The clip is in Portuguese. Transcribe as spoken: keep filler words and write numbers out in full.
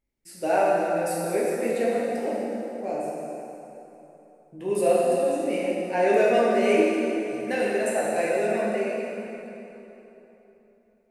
Estudava, fazia minhas coisas, perdi a manhã toda, quase. Duas horas, duas horas e meia. Aí eu levantei. Não, engraçado. Aí eu levantei.